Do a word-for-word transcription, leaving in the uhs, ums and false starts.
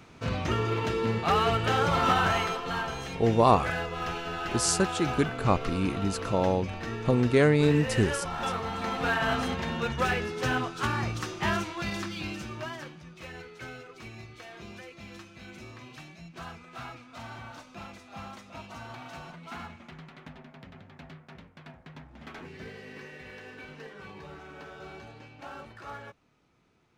Ovar is such a good copy, it is called Hungarian Tilsit.